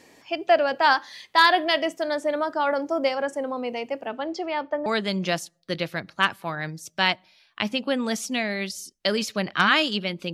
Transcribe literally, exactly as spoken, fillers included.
hit తర్వాత తారక్ నటిస్తున్న cinema కావడంతో దేవర సినిమా మీద అయితే ప్రపంచవ్యాప్తంగా more than just the different platforms, but I think when listeners, at least when I even think